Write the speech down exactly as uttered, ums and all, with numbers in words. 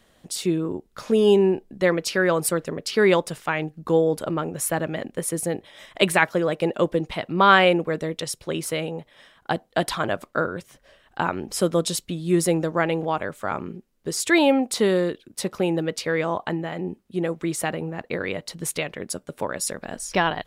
to clean their material and sort their material to find gold among the sediment. This isn't exactly like an open pit mine where they're displacing a, a ton of earth. Um, so they'll just be using the running water from the stream to to clean the material and then, you know, resetting that area to the standards of the Forest Service. Got it.